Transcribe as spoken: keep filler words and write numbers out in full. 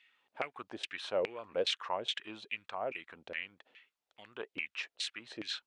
How could this be so unless Christ is entirely contained under each species?